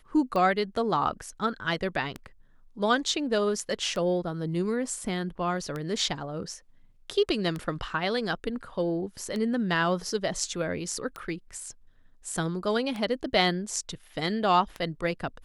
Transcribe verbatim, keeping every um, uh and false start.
who guarded the logs on either bank, launching those that shoaled on the numerous sandbars or in the shallows, keeping them from piling up in coves and in the mouths of estuaries or creeks, some going ahead at the bends to fend off and break up